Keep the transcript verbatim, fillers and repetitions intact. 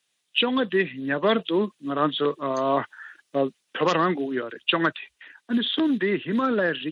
종아데 냐바르도 나란서 아 타바랑고 요래 종아데 아니 손데 히말라야